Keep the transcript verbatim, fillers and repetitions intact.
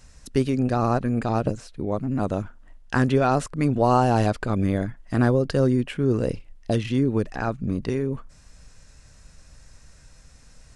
speaking God and Goddess to one another. And you ask me why I have come here, and I will tell you truly, as you would have me do.